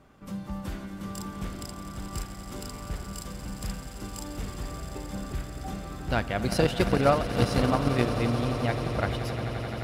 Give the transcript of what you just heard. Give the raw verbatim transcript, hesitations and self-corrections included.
Tak, já bych se ještě podíval, jestli nemám vy, vyměnit nějaký pračky.